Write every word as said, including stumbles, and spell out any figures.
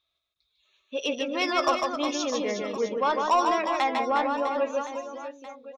He is the middle of three children, with one older and one younger sister.